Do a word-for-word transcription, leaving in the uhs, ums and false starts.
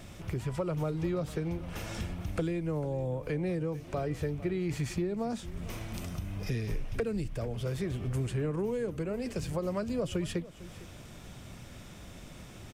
que se fue a las Maldivas en pleno enero, país en crisis y demás. Eh, peronista, vamos a decir, un señor Rubeo, peronista, se fue a las Maldivas, hoy se